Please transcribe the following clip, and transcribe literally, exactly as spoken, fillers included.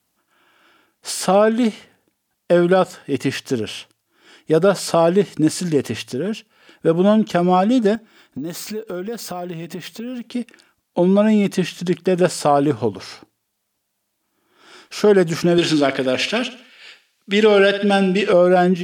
salih evlat yetiştirir ya da salih nesil yetiştirir ve bunun kemali de nesli öyle salih yetiştirir ki onların yetiştirdikleri de salih olur. Şöyle düşünebilirsiniz arkadaşlar. Bir öğretmen bir öğrenci